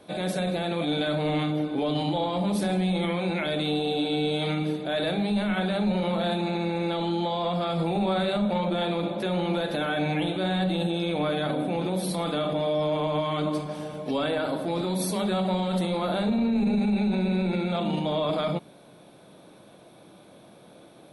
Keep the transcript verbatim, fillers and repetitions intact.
سكن لهم والله سميع عليم ألم يعلموا أن الله هو يقبل التوبة عن عباده ويأخذ الصدقات ويأخذ الصدقات وأن الله